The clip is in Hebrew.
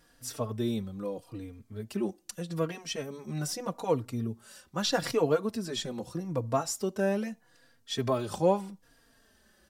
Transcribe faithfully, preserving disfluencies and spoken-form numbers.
צפרדעים הם לא אוכלים, וכאילו, יש דברים שהם מנסים הכל, כאילו, מה שהכי הורג אותי זה שהם אוכלים בבסטות האלה, שברחוב,